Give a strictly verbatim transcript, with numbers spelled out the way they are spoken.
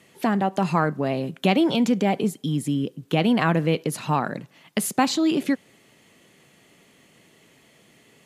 Found out the hard way. Getting into debt is easy. Getting out of it is hard, especially if you're